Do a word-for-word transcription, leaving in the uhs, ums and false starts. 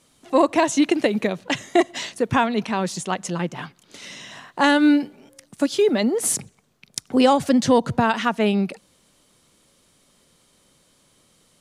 forecast you can think of. So apparently cows just like to lie down. Um, for humans, we often talk about having